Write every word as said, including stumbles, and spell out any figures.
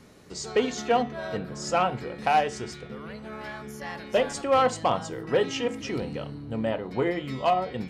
the space junk in the Sandra Kai system. Thanks to our sponsor, Redshift Chewing Gum. No matter where you are in